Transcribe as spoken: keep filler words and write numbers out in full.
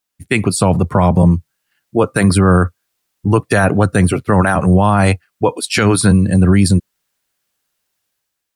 you think would solve the problem, what things were looked at, what things were thrown out and why, what was chosen and the reason.